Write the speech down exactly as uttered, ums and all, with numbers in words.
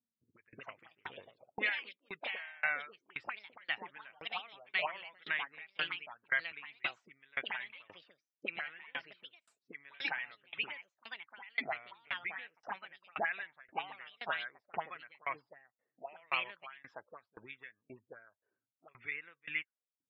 with the coffee. Yeah, it would uh, be similar. Organizations are grappling with similar kinds of challenges, similar kind of issues. Uh, the biggest common challenge I think that is common across all our clients across the region is the availability